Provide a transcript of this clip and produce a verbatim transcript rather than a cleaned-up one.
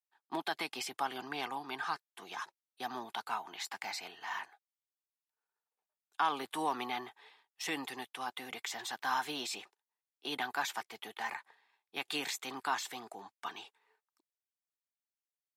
mutta tekisi paljon mieluummin hattuja ja muuta kaunista käsillään. Alli Tuominen, syntynyt tuhatyhdeksänsataaviisi, Iidan kasvattitytär ja Kirstin kasvinkumppani,